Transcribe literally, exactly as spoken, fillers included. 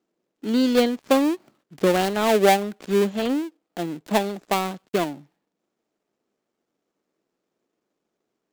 Li Lienfung, Joanna Wong Quee Heng, and Chong Fah Cheong.